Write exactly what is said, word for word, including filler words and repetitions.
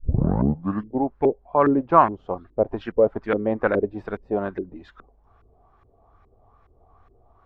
Il gruppo Holly Johnson partecipò effettivamente alla registrazione del disco.